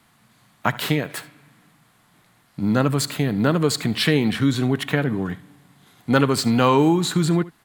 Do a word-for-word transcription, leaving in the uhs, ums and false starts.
I can't. None of us can. None of us can change who's in which category. None of us knows who's in which